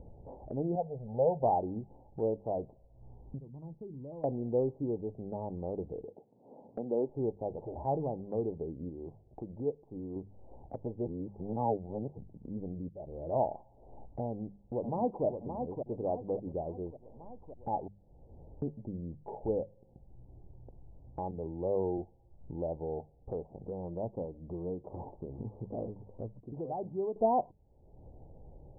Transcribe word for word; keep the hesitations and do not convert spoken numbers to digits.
And then you have this low body where it's like, when I say low, I mean those who are just non-motivated. And those who it's like, okay, how do I motivate you to get to a position you know when it could even be better at all? And what my question, my question to both you guys is, at what point do you quit on the low level person? Damn, that's a great question. Because I deal with that.